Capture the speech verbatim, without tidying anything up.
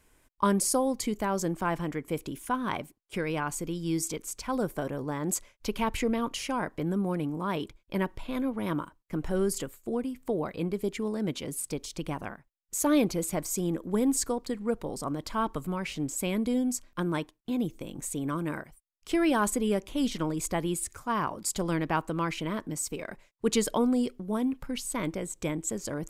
On Sol two thousand five hundred fifty-five, Curiosity used its telephoto lens to capture Mount Sharp in the morning light in a panorama composed of forty-four individual images stitched together. Scientists have seen wind-sculpted ripples on the top of Martian sand dunes unlike anything seen on Earth. Curiosity occasionally studies clouds to learn about the Martian atmosphere, which is only one percent as dense as Earth's